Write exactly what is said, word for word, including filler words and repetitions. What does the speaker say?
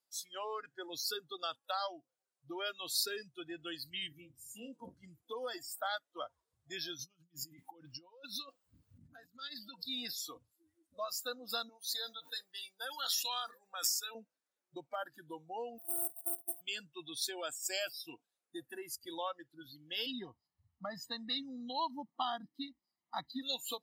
Senhor, pelo Santo Natal do Ano Santo de dois mil e vinte e cinco, pintou a estátua de Jesus Misericordioso, mas mais do que isso, nós estamos anunciando também não só a arrumação do Parque do Monte, aumento do seu acesso de três quilômetros e meio, mas também um novo parque aqui no